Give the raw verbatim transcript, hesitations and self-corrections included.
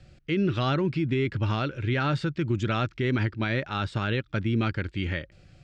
ان غاروں کی دیکھ بھال ریاست گجرات کے محکمہ آثار قدیمہ کرتی ہے۔